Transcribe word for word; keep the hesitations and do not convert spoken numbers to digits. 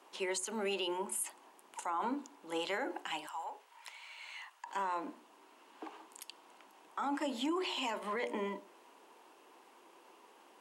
Here's some readings from later, I hope. Um, Anka, you have written